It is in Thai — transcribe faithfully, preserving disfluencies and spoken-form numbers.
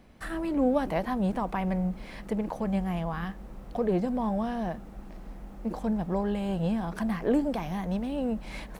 ถ้าไม่รู้อะแต่ถ้าทำอย่างนี้ต่อไปมันจะเป็นคนยังไงวะคนอื่นจะมองว่าเป็นคนแบบโลเลอย่างนี้เหรอขนาดเรื่องใหญ่ขนาดนี้ไม่